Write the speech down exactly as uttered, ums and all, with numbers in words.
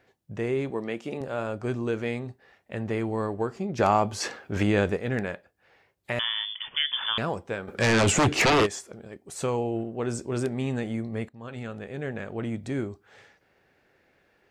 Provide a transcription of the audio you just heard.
They were making a good living and they were working jobs via the internet. And I out with them, and I was really curious. I mean, like, so what does what does it mean that you make money on the internet? What do you do?